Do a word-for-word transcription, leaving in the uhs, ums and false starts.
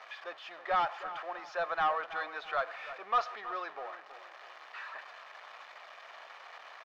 that you got for twenty-seven hours during this drive. It must be really boring.